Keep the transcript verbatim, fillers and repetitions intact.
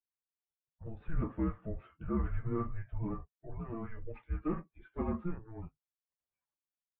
Mozilla Firefox erabili behar nituen ordenagailu guztietan instalatzen nuen.